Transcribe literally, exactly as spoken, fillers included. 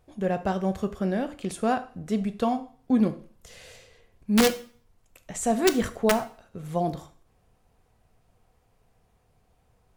de la part d'entrepreneurs, qu'ils soient débutants ou non. Mais ça veut dire quoi, vendre ?